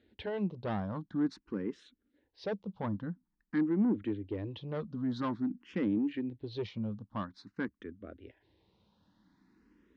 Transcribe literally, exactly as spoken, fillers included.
turned the dial to its place, set the pointer, and removed it again to note the resultant change in the position of the parts affected by the act.